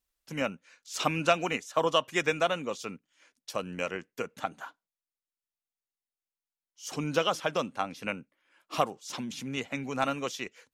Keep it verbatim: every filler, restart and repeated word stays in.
면 삼장군이 사로잡히게 된다는 것은 전멸을 뜻한다. 손자가 살던 당시는 하루 삼십 리 행군하는 것이